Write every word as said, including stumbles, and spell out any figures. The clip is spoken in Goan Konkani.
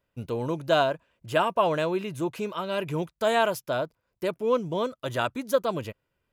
गुंतवणूकदार ज्या पांवड्यावयली जोखीम आंगार घेवंक तयार आसतात तें पळोवन मन अजापीत जाता म्हजें.